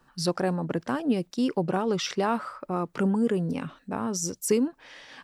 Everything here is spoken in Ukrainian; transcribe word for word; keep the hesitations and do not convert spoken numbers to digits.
зокрема Британію, які обрали шлях примирення, да, з цим,